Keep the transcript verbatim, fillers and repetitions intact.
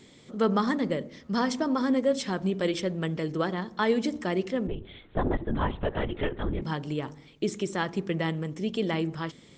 व महानगर भाजपा महानगर छावनी परिषद मंडल द्वारा आयोजित कार्यक्रम में समस्त भाजपा कार्यकर्ताओं ने भाग लिया। इसके साथ ही प्रधानमंत्री के लाइव भाषण